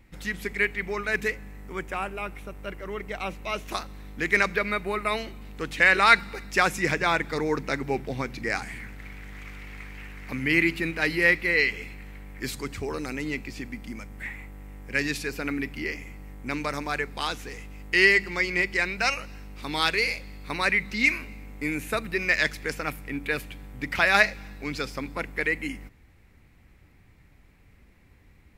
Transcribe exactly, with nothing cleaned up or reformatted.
Chief secretary बोल रहे थे तो वो चार लाख सत्तर करोड़ के आसपास था, लेकिन अब जब मैं बोल रहा हूं तो छह लाख पचासी हजार करोड़ तक वो पहुंच गया है। अब मेरी चिंता यह है कि इसको छोड़ना नहीं है किसी भी कीमत पे। रजिस्ट्रेशन हमने किए, नंबर हमारे पास है, एक महीने के अंदर हमारे हमारी टीम इन सब जिनने एक्सप्रेशन ऑफ इंटरेस्ट दिखाया है उनसे संपर्क करेगी।